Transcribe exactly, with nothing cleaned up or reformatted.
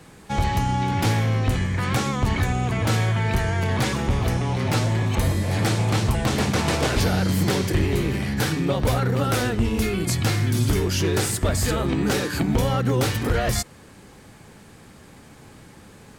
Пожар внутри, но порвана нить, души спасенных могут простить.